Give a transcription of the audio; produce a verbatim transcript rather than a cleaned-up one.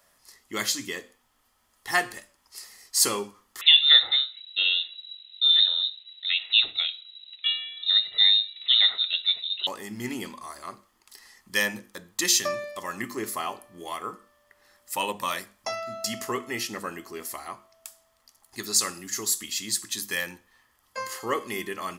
you actually get pad pet. So iminium ion, then addition of our nucleophile, water, followed by deprotonation of our nucleophile, gives us our neutral species, which is then protonated on